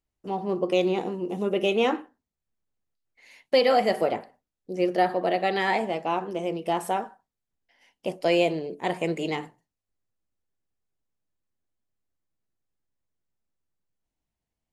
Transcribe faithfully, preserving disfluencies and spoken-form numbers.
Somos muy pequeña, es muy pequeña, pero es de fuera. Es decir, trabajo para Canadá desde acá, desde mi casa, que estoy en Argentina.